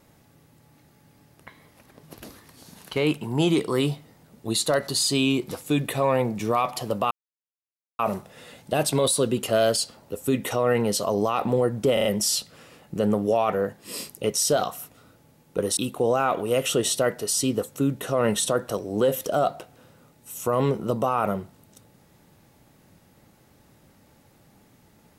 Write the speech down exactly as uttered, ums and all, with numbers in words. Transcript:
Okay, immediately we start to see the food coloring drop to the bottom. That's mostly because the food coloring is a lot more dense than the water itself. But as equal out, we actually start to see the food coloring start to lift up from the bottom.